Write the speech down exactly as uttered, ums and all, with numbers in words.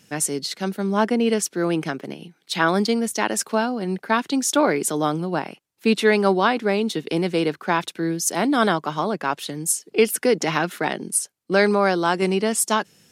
Message come from Lagunitas Brewing Company, challenging the status quo and crafting stories along the way. Featuring a wide range of innovative craft brews and non-alcoholic options, it's good to have friends. Learn more at Lagunitas dot com.